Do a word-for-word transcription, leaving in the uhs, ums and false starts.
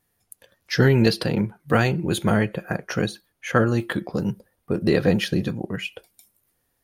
During this time, Bryant was married to actress Shirley Cooklin, but they eventually divorced.